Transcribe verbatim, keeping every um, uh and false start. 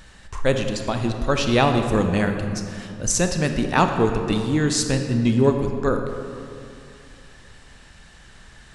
Prejudiced by his partiality for Americans, a sentiment the outgrowth of the years spent in New York with Burke,